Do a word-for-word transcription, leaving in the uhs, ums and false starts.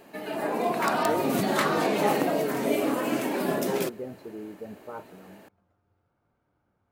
Density than platinum.